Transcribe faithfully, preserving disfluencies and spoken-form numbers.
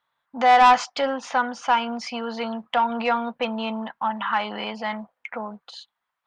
There are still some signs using Tongyong Pinyin on highways and roads.